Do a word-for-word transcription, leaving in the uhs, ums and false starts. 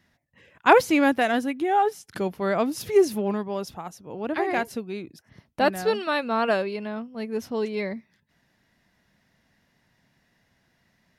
I was thinking about that and I was like, yeah, I'll just go for it. I'll just be as vulnerable as possible. What have All I right. got to lose? That's you know? been my motto, you know, like this whole year.